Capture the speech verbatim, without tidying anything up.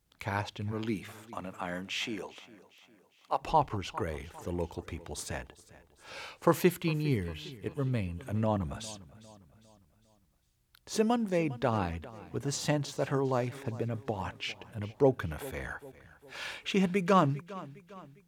cast in relief on an iron shield. A pauper's grave, the local people said. For fifteen years, it remained anonymous. Simone Weil died with a sense that her life had been a botched and a broken affair. She had begun